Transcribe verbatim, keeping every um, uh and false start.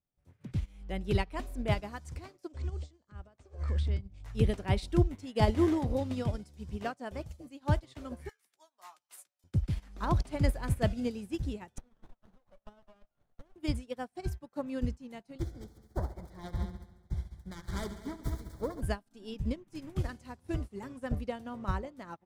Daniela Katzenberger hat keinen zum Knutschen, aber zum Kuscheln. Ihre drei Stubentiger Lulu, Romeo und Pipilotta weckten sie heute schon um fünf Uhr morgens. Auch Tennisass Sabine Lisicki hat will sie ihrer Facebook-Community natürlich nicht vorenthalten. Nach halb fünf Zitronensaft-Diät nimmt sie nun an Tag fünf langsam wieder normale Nahrung